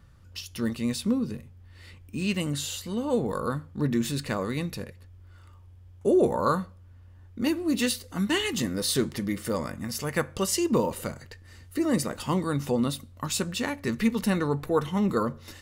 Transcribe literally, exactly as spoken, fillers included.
Just drinking a smoothie. Eating slower reduces calorie intake. Or maybe we just imagine the soup to be filling, and it's like a placebo effect. Feelings like hunger and fullness are subjective. People tend to report hunger